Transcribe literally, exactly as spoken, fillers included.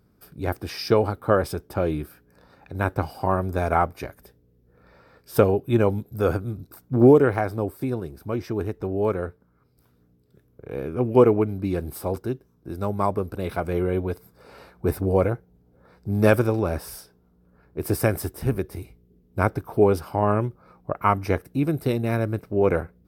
You have to show hakaras hatov and not to harm that object. So, you know, the water has no feelings. Moshe would hit the water. Uh, the water wouldn't be insulted. There's no malbim pnei chaverei with, with water. Nevertheless, it's a sensitivity, not to cause harm or object, even to inanimate water.